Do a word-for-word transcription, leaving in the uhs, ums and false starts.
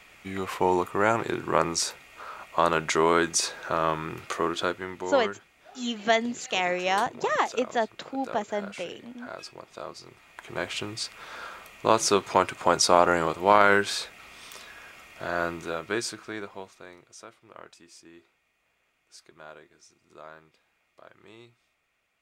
U F O look around. It runs on a Droids um, prototyping board. So it's even scarier. Yeah, it's a two-person thing. It has one thousand connections. Lots of point-to-point soldering with wires. And uh, basically the whole thing, aside from the R T C, the schematic is designed by me.